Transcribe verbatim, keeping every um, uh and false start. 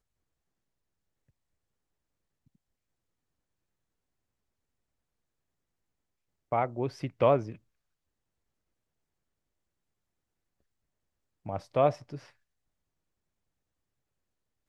Fagocitose. Mastócitos.